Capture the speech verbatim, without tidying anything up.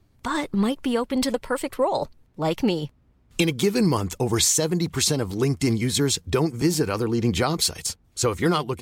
but might be open to the perfect role, like me. In a given month, over seventy percent of LinkedIn users don't visit other leading job sites. So if you're not looking